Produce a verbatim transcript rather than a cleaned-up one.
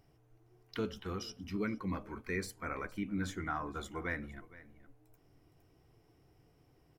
Tots dos juguen com a porters per a l'equip nacional d'Eslovènia.